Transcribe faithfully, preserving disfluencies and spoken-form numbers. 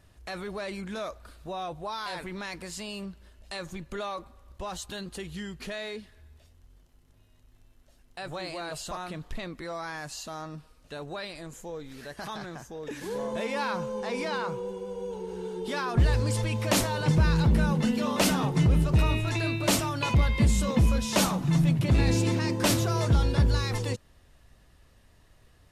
Everywhere you look, worldwide, every magazine, every blog, Boston to U K. Everywhere to fucking pimp your ass, son. They're waiting for you, they're coming for you, bro. Hey yo, hey yo. Yo, let me speak a tale about a girl we all know, with a confident persona, but it's all for show. Thinking that she had control on the life that